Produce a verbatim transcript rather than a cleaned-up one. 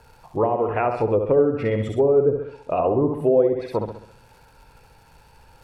Robert Hassel the third, James Wood, uh, Luke Voigt from